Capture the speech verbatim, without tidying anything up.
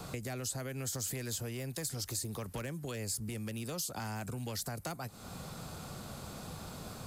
Eh, ya lo saben nuestros fieles oyentes, los que se incorporen, pues bienvenidos a Rumbo Startup.